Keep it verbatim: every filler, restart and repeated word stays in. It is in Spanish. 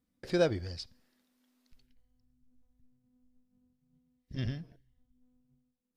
¿Qué ciudad vives? Ujú.